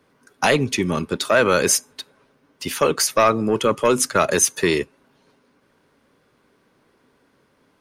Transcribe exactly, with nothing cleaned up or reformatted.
Eigentümer und Betreiber ist die Volkswagen Motor Polska S P